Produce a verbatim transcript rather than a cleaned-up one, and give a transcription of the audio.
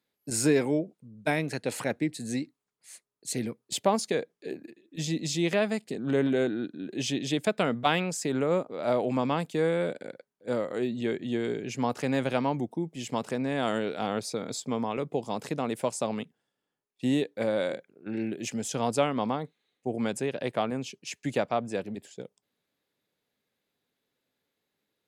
zéro, bang, ça t'a frappé, puis tu te dis, c'est là. Je pense que euh, j'irai avec le. le, le j'ai, j'ai fait un bang, c'est là, euh, au moment que euh, y a, y a, je m'entraînais vraiment beaucoup, puis je m'entraînais à, un, à, un, à ce moment-là pour rentrer dans les forces armées. Puis euh, le, je me suis rendu à un moment pour me dire, hey, Colin, je, je suis plus capable d'y arriver tout seul.